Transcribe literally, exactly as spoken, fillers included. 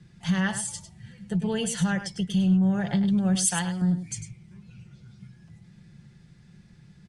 passed, the boy's heart became more and more silent.